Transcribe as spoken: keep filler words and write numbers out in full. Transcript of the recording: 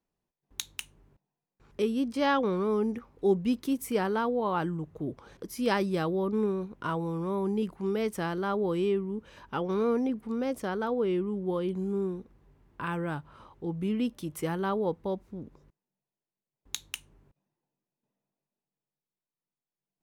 Èyí jẹ́ àwòrán òbíkítí aláwọ̀ àlùkò tí a yà wọnú àwòrán onígun mẹ́ta aláwọ̀ eérú. Àwòrán onígun mẹ́ta aláwọ̀ eérú wọ inú ara òbíríkìtí aláwọ̀ pọ́pù.